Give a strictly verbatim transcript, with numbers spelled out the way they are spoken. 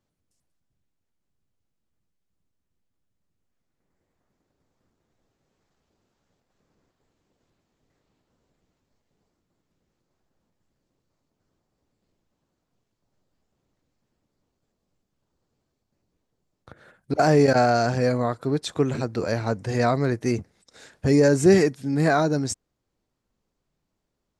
لا، هي هي ما عاقبتش كل حد واي حد. هي عملت ايه؟ هي زهقت ان هي قاعده